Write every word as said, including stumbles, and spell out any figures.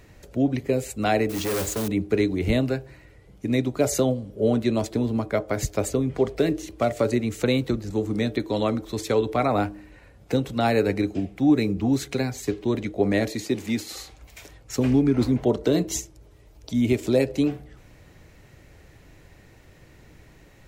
públicas, na área de geração de emprego e renda e na educação, onde nós temos uma capacitação importante para fazer em frente ao desenvolvimento econômico e social do Paraná, tanto na área da agricultura, indústria, setor de comércio e serviços. São números importantes que refletem